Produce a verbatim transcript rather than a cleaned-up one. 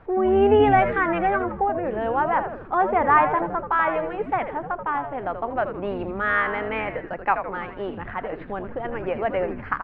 อุ้ยดีเลยค่ะนี่ก็ยังพูดอยู่เลยว่าแบบเออเสียดายจังสปายังไม่เสร็จถ้าสปาเสร็จเราต้องแบบดีมากแน่ๆเดี๋ยวจะกลับมาอีกนะคะเดี๋ยวชวนเพื่อนมาเยอะกว่าเดิมค่ะ